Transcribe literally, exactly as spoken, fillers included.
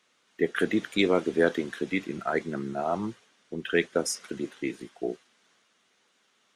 Der Kreditgeber gewährt den Kredit in eigenem Namen und trägt das Kreditrisiko.